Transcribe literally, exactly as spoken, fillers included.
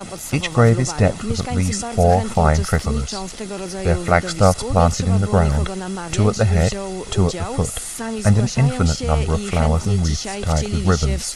Each grave is decked with at least four flying chrysalis. They are flagstaffs planted in the ground, two at the head, two at the foot, and an infinite number of flowers and wreaths tied with ribbons.